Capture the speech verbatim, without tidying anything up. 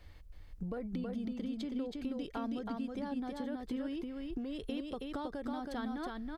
बड्डी गिनतरी च लोकें दी आमद गी ध्याना च रखदे होई में एह् पक्का करना चाह्न्नां